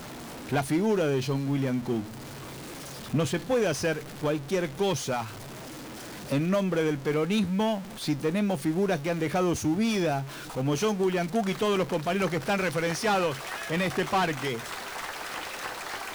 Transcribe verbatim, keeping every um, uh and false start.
la figura de John William Cook. No se puede hacer cualquier cosa en nombre del peronismo si tenemos figuras que han dejado su vida, como John William Cook y todos los compañeros que están referenciados en este parque.